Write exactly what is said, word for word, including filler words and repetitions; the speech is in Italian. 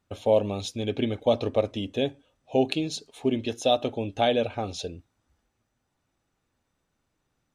Performance nelle prime quattro partite, Hawkins fu rimpiazzato con Tyler Hansen.